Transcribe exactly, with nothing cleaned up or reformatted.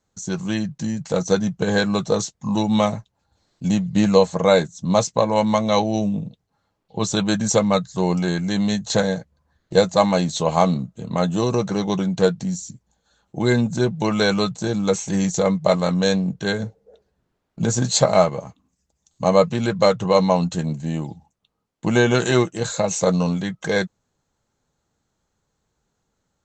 seriti tlatsa dipehelo tsa Spluma le Bill of Rights. Masepala wa Mangaung o sebedisa matlole le metjha ya tsamaiso hampe. Majoro Gregory Nthatisi o entse polelo tse lahlehisang parlamente le setjhaba mabapi le batho ba Mountain View. Polelo eo e kgahlanong le qeto